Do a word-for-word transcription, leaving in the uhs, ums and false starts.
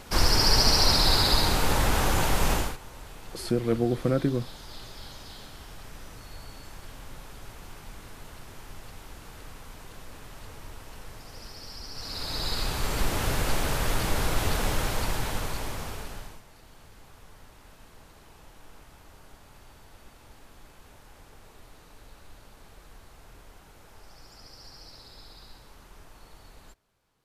Soy re poco fanático.